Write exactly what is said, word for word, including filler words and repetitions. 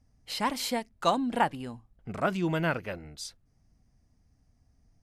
Xarxa Com Ràdio. Ràdio Menàrguens.